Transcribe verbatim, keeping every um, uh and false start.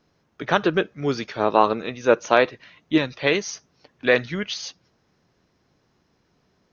Bekannte Mitmusiker waren in dieser Zeit Ian Paice, Glenn Hughes,